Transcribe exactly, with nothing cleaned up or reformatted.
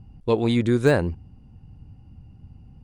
What will you do then?